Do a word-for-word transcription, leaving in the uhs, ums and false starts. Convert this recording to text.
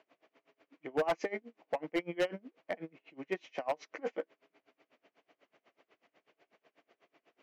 Yu Hua-sheng, Hwang Ping-yuan, and Hugh Charles Clifford.